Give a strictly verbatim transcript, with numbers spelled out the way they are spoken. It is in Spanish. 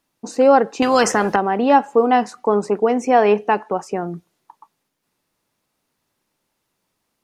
El Museo Archivo de Santa María fue una consecuencia de esta actuación.